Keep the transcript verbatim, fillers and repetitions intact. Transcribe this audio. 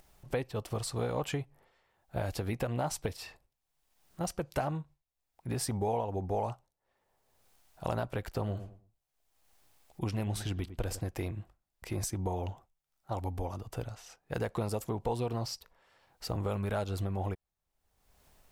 Veď otvor svoje oči a ja ťa vítam naspäť. Naspäť tam, kde si bol alebo bola. Ale napriek tomu už nemusíš byť presne tým, kým si bol alebo bola doteraz. Ja ďakujem za tvoju pozornosť. Som veľmi rád, že sme mohli